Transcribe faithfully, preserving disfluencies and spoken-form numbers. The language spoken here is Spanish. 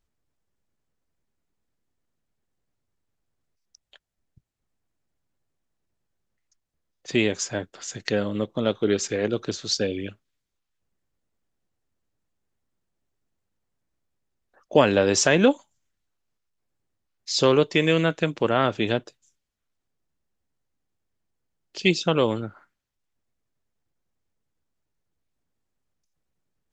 Sí, exacto. Se queda uno con la curiosidad de lo que sucedió. ¿Cuál? ¿La de Silo? Solo tiene una temporada, fíjate. Sí, solo una.